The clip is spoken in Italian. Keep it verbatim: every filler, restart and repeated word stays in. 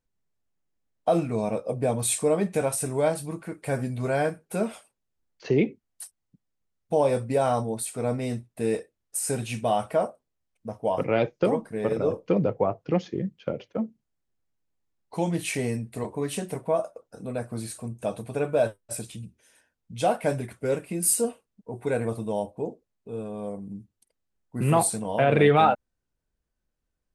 Allora, abbiamo sicuramente Russell Westbrook, Kevin Durant, Sì, poi abbiamo sicuramente Serge Ibaka, da quattro, corretto, credo. corretto, da quattro, sì, certo. Come centro, come centro qua non è così scontato. Potrebbe esserci già Kendrick Perkins, oppure è arrivato dopo. Ehm, qui forse No, è no, non è arrivato. Ken-